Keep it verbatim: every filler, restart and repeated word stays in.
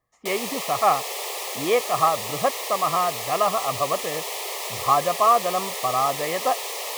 यैः सह एकः बृहत्तमः दलः अभवत्, भाजपादलं पराजयत।